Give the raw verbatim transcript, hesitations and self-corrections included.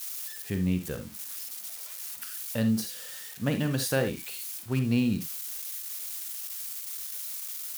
who need them. And make no mistake, we need